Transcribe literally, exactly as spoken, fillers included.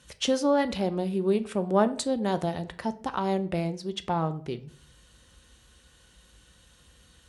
With chisel and hammer he went from one to another and cut the iron bands which bound them.